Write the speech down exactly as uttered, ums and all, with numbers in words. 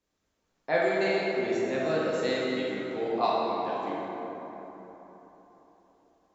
Every day is never the same if you go out in the field.